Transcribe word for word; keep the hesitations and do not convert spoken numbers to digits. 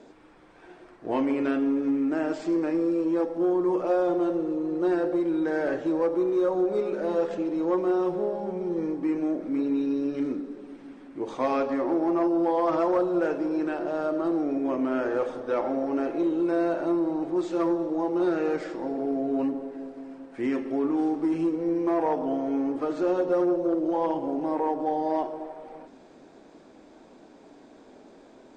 ومن الناس من يقول آمنا بالله وباليوم الآخر وما هم بمؤمنين يخادعون الله والذين آمنوا وما يخدعون إلا أنفسهم وما يشعرون في قلوبهم مرض فزادهم الله مرضا